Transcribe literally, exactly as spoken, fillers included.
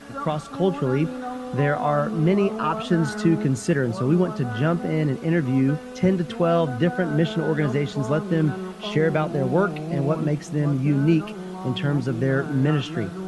Cross-culturally, there are many options to consider. And so we want to jump in and interview ten to twelve different mission organizations, let them share about their work and what makes them unique in terms of their ministry.